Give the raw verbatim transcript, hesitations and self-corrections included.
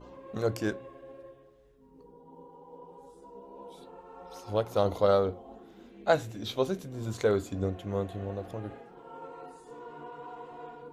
Ok. C'est vrai que c'est incroyable. Ah, c'était- je pensais que c'était des esclaves aussi, donc tu m'en tu m'en apprends.